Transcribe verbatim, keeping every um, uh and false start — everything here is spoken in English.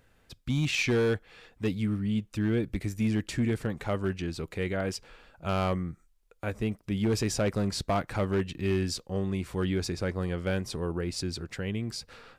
Be sure that you read through it, because these are two different coverages, okay, guys? Um, I think the U S A Cycling spot coverage is only for U S A Cycling events or races or trainings.